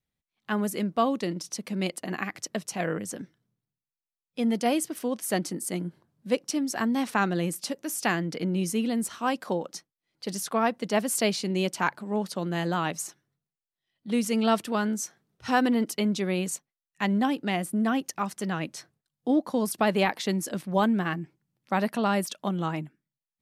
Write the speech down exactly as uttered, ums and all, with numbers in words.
and was emboldened to commit an act of terrorism. In the days before the sentencing, victims and their families took the stand in New Zealand's High Court to describe the devastation the attack wrought on their lives. Losing loved ones, permanent injuries, and nightmares night after night, all caused by the actions of one man, radicalised online.